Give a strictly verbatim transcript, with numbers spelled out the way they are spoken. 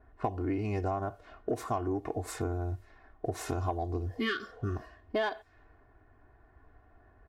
gaan beweging gedaan heb, of gaan lopen of, uh, of uh, gaan wandelen. Ja. Hm. ja.